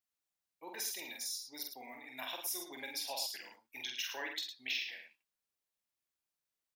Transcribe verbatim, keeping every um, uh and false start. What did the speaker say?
Augustinus was born in the Hutzel Women's Hospital in Detroit, Michigan.